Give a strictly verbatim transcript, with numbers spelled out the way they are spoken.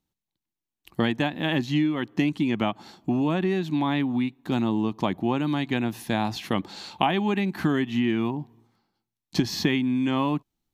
Right? That as you are thinking about what is my week going to look like? What am I going to fast from? I would encourage you to say no